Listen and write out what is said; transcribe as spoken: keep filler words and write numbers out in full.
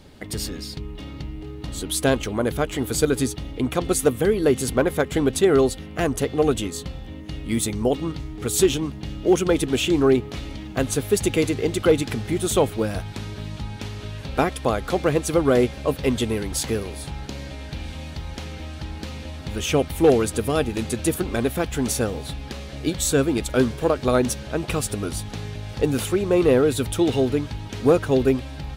practices. Substantial manufacturing facilities encompass the very latest manufacturing materials and technologies, using modern, precision, automated machinery and sophisticated integrated computer software, backed by a comprehensive array of engineering skills. The shop floor is divided into different manufacturing cells, each serving its own product lines and customers, in the three main areas of tool holding, work holding